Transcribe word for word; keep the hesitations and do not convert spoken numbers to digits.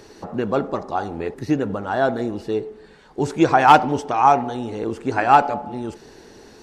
अपने बल पर कायम है, किसी ने बनाया नहीं उसे, उसकी हयात मुस्तआर नहीं है, उसकी हयात अपनी